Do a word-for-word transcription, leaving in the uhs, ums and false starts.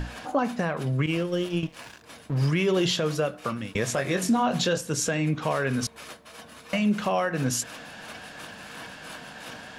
like that really, really shows up for me. It's like it's not just the same card in the same card in the